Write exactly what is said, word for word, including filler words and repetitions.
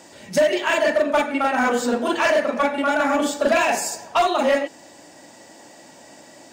Jadi ada tempat di mana harus lembut, ada tempat di mana harus tegas. Allah yang